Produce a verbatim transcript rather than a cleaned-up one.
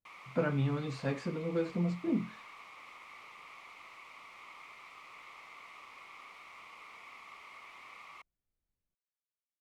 Pra mim, unissex é a mesma coisa que masculino.